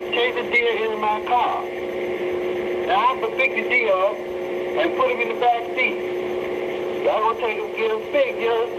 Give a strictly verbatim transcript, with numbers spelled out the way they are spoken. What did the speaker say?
Take the deer in my car. Now I'm gonna pick the deer up and put him in the back seat. I'm gonna take him, get him fixed, you know?